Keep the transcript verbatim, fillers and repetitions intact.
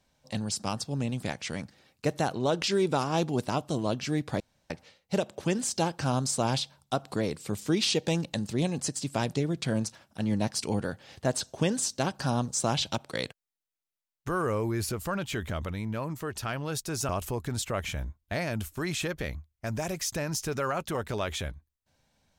and responsible manufacturing. Get that luxury vibe without the luxury price tag. Hit up quince.com slash upgrade for free shipping and three sixty-five day returns on your next order. That's quince.com slash upgrade. Burrow is a furniture company known for timeless design, thoughtful construction, and free shipping. And that extends to their outdoor collection.